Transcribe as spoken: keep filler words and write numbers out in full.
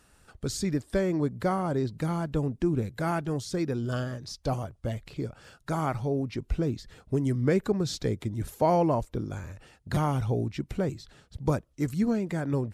But see, the thing with God is God don't do that. God don't say the line start back here. God holds your place. When you make a mistake and you fall off the line, God holds your place. But if you ain't got no